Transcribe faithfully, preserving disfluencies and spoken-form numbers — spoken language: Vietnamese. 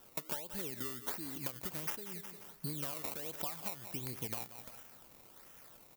có thể điều trị bằng thuốc kháng sinh, nhưng nó sẽ phá hỏng kỳ nghịch của bạn.